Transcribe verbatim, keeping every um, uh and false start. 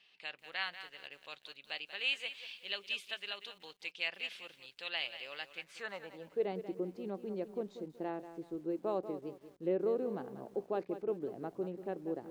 carburante dell'aeroporto di Bari Palese e l'autista dell'autobotte che ha rifornito l'aereo. L'attenzione degli inquirenti continua quindi a concentrarsi su due ipotesi: l'errore umano o qualche problema con il carburante.